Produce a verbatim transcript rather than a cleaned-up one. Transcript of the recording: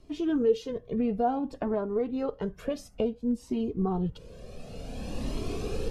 The original mission revolved around radio and press agency monitoring.